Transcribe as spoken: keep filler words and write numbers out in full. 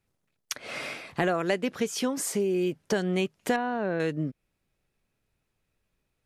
Alors, la dépression, c'est un état... Euh,